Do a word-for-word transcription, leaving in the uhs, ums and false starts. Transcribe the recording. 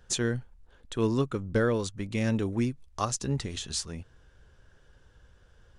answer to a look of Beryls began to weep ostentatiously.